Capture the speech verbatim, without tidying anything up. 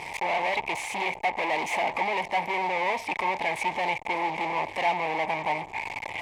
se va a ver que sí está polarizada. ¿Cómo lo estás viendo vos y cómo transitan este último tramo de la campaña?